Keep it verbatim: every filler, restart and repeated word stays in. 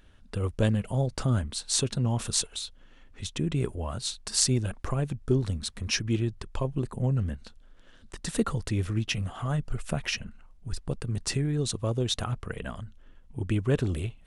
There have been at all times certain officers whose duty it was to see that private buildings contributed to public ornament. The difficulty of reaching high perfection with but the materials of others to operate on will be readily